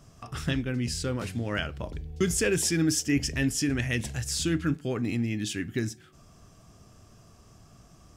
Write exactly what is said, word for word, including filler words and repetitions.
I'm going to be so much more out of pocket. Good set of cinema sticks and cinema heads are super important in the industry because